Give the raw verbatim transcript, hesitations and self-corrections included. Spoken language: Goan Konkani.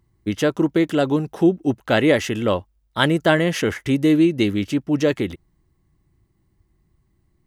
देवीच्या कृपेक लागून खूब उपकारी आशिल्लो, आनी ताणें षष्ठी देवी देवीची पुजा केली.